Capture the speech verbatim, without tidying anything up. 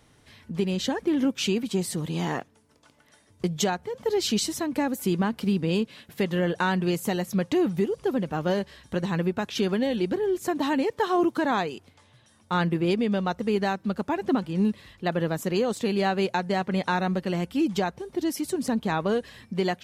දිනේෂා දිල්රුක්ෂී විජේසූරිය. ජාත්‍යන්තර ශිෂ්‍ය සංඛ්‍යාව සීමා කිරීමේ ෆෙඩරල් ආණ්ඩුවේ සැලැස්මට විරුද්ධ වන බව ප්‍රධාන විපක්ෂය වන ලිබරල් සන්ධානය තහවුරු කරයි. ආණ්ඩුවේ මෙම මතභේදාත්මක පනත මගින් ලබන වසරේ ඔස්ට්‍රේලියාවේ අධ්‍යාපනය ආරම්භ කළ හැකි ජාත්‍යන්තර සිසුන් සංඛ්‍යාව දෙලක්ෂ